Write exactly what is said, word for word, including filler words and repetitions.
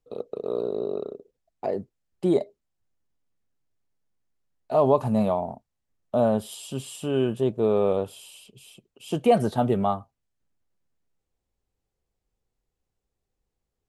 呃，哎，电，呃，我肯定有。呃，是是这个是是是电子产品吗？